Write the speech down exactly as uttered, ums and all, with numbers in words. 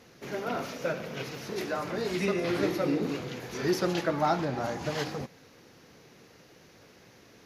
यही सब निकलवा देना एकदम।